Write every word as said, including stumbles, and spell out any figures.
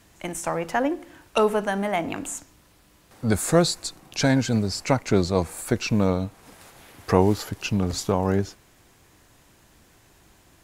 in storytelling over the millenniums. The first change in the structures of fictional prose, fictional stories,